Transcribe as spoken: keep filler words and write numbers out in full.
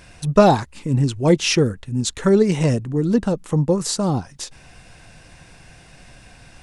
His back and his white shirt and his curly head were lit up from both sides.